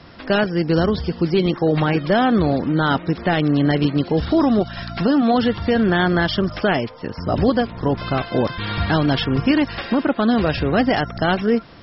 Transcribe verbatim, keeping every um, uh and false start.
Сказы беларускіх удзельнікаў майдану на пытанні наведнікаў форуму вы можете на нашым сайце свабода кропка орг. А ў нашым эфіры мы прапануем вашай увазе адказы